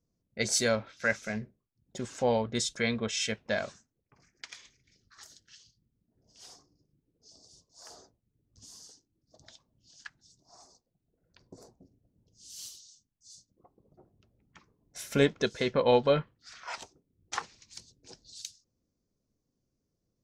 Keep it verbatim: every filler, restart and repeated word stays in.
It's your preference to fold this triangle shape down. Flip the paper over.